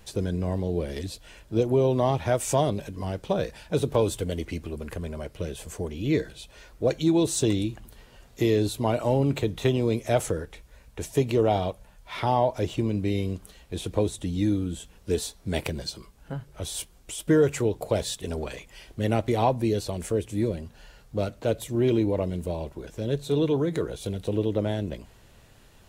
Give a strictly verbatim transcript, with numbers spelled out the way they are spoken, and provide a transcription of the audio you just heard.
them in normal ways that will not have fun at my play, as opposed to many people who have been coming to my plays for forty years. What you will see is my own continuing effort to figure out how a human being is supposed to use this mechanism. Huh. A sp spiritual quest, in a way. May not be obvious on first viewing, but that's really what I'm involved with. And it's a little rigorous and it's a little demanding.